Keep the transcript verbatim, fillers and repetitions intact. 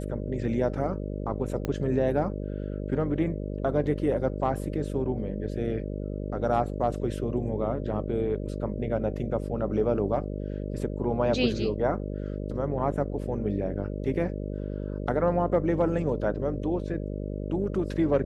Company से लिया था, आपको सब कुछ मिल जाएगा। फिर हम विदिन, अगर देखिए अगर पास ही के शोरूम में, जैसे अगर आसपास कोई शोरूम होगा जहाँ पे उस कंपनी का नथिंग का फ़ोन अवेलेबल होगा, जैसे क्रोमा या जी कुछ भी हो जी गया, तो मैम वहाँ से आपको फ़ोन मिल जाएगा। ठीक है, अगर मैम वहाँ पे अवेलेबल नहीं होता है तो मैम दो से टू टू थ्री वर्क